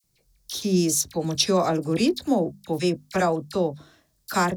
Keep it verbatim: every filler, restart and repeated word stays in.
ki s pomočjo algoritmov pove prav to, kar